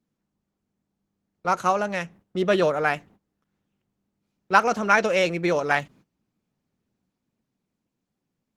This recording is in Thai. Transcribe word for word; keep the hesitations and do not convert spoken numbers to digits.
รักเขาแล้วไงมีประโยชน์อะไรรักแล้วทำร้ายตัวเองมีประโยชน์อะไร